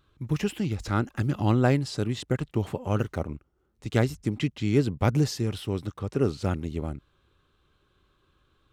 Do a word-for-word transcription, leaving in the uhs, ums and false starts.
بہٕ چھس نہٕ یژھان امہ آن لاین سروسہِ پیٹھ تحفہٕ آرڈر کرن تکیاز تم چھ چیز بدلہ سیر سوزنہٕ خٲطرٕ زاننہٕ یوان۔